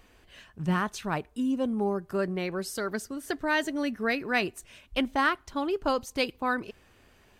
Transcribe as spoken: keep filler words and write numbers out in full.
That's right. Even more Good Neighbor service with surprisingly great rates. In fact, Tony Pope State Farm